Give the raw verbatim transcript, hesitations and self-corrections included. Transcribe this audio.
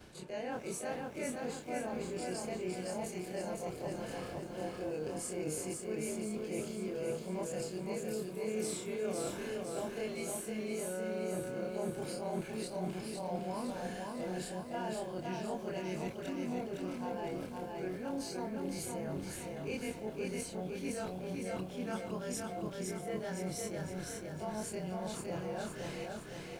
Et ça, qu'est-ce que je fais dans les jeux sociaux, évidemment, c'est très important. Donc, euh, ces, ces polémiques qui euh, commencent à se développer sur dans tel essai, euh, tant pour cent en plus, tant plus, tant moins, euh, ne sont pas à l'ordre du jour. Vous l'avez vu, vous l'avez vu de votre travail, pour que l'ensemble des lycéens et des propositions qui leur, qui leur, qui leur correspondent, qui les aident à réussir dans l'enseignement supérieur,